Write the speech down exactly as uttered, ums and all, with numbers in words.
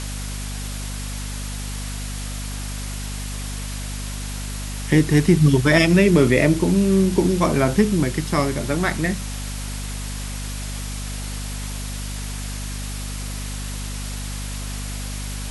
Thế thế thì hợp với em đấy, bởi vì em cũng cũng gọi là thích mấy cái trò cảm giác mạnh đấy.